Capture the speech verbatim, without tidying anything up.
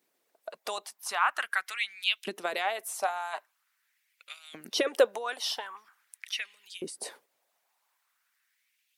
тот театр, который не притворяется э, чем-то большим, чем он есть.